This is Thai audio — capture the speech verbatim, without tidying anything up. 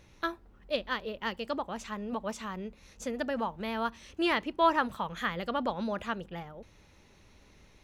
เอ้าเอะอะเอะอะแกก็บอกว่าฉันบอกว่าฉันฉันจะไปบอกแม่ว่าเนี่ยพี่โป้ทำของหายแล้วก็มาบอกว่าโมทำอีกแล้ว